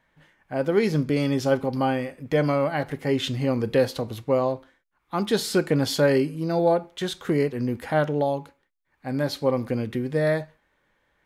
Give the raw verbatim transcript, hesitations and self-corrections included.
Uh, the reason being is I've got my demo application here on the desktop as well. I'm just going to say, you know what, just create a new catalog, and that's what I'm going to do there.